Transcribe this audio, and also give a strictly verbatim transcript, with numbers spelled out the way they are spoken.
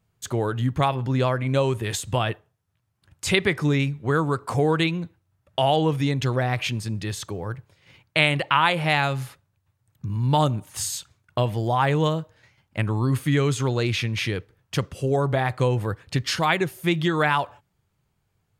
Discord, you probably already know this, but typically we're recording all of the interactions in Discord, and I have months of Lila and Rufio's relationship to pour back over to try to figure out